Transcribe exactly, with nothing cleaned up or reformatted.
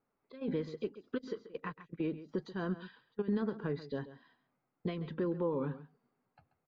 Davis explicitly attributes the term to another poster, named Bill Borer.